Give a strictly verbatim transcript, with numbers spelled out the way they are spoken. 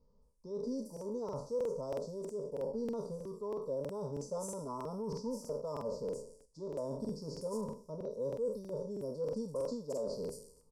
તેથી કોઈને આશ્ચર્ય થાય છે કે પોપીના ખેડૂતો તેમના વિસ્તારના નાણાંનું શું કરતા હશે, જે બેન્કિંગ સિસ્ટમ અને એફએટીએફની નજરથી બચી જાય છે.